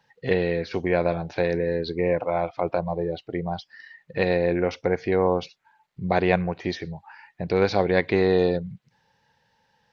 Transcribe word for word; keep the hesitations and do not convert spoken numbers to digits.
eh, subida de aranceles, guerras, falta de materias primas, eh, los precios varían muchísimo. Entonces habría que